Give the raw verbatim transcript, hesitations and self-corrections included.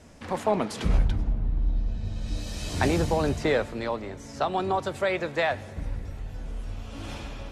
performance tonight. I need a volunteer from the audience. Someone not afraid of death.